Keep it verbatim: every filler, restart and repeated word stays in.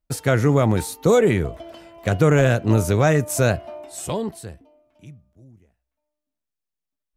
Скажу вам историю, которая называется «Солнце и буря».